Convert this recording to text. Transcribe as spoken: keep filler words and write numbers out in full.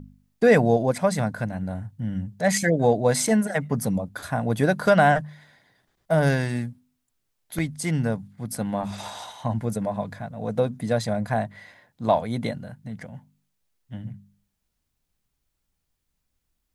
对，我我超喜欢柯南的，嗯，但是我我现在不怎么看，我觉得柯南，呃，最近的不怎么好，不怎么好看了，我都比较喜欢看老一点的那种，嗯。